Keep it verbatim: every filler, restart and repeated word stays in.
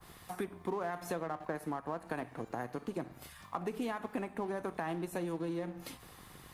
Fit pro app से अगर आपका स्मार्ट वॉच कनेक्ट होता है तो ठीक है। अब देखिए यहाँ पे कनेक्ट हो गया तो टाइम भी सही हो गई है।